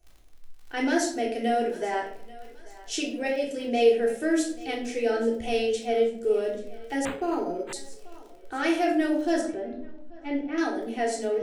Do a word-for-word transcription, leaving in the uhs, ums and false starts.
I must make a note of that. She gravely made her first entry on the page headed good as follows. I have no husband, and Alan has no